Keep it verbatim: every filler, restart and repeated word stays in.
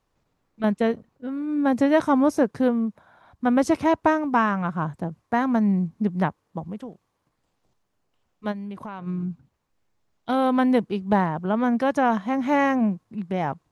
มันจะอืมมันจะได้ความรู้สึกคือมันไม่ใช่แค่แป้งบางอะค่ะแต่แป้งมันหนึบหนับบอกไม่ถูกมันมีความเออมันหนึบอีกแบบแล้วมันก็จะแห้งๆอีกแบบ